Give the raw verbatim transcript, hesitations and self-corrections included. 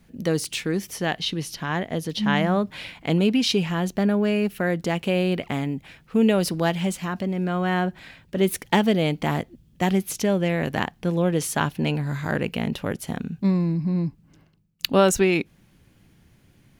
those truths that she was taught as a child. Mm. And maybe she has been away for a decade, and who knows what has happened in Moab, but it's evident that that it's still there, that the Lord is softening her heart again towards him. Mm-hmm. Well, as we